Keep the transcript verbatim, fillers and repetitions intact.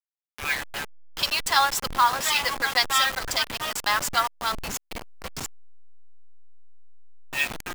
Can you tell us the policy that prevents him from taking his mask off while he's